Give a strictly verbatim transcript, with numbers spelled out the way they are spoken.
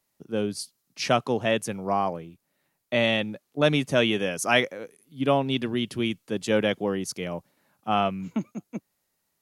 those chuckleheads in Raleigh. And let me tell you this, I you don't need to retweet the Joe Deck worry scale. Um,